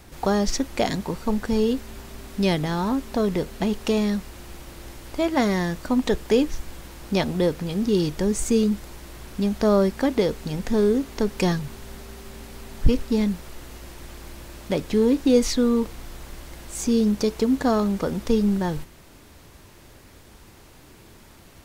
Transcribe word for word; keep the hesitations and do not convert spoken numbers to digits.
qua sức cản của không khí. Nhờ đó tôi được bay cao. Thế là không trực tiếp nhận được những gì tôi xin, nhưng tôi có được những thứ tôi cần. Khuyết danh. Lạy Chúa Giêsu, xin cho chúng con vẫn tin vào